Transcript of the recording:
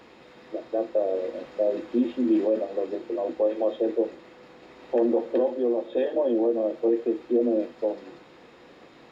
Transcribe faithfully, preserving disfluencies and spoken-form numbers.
La planta está difícil y bueno, lo que no podemos hacer con, con los propios lo hacemos y bueno, después gestiones con,